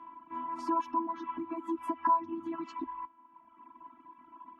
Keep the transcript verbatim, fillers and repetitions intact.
Все, что может пригодиться каждой девочке.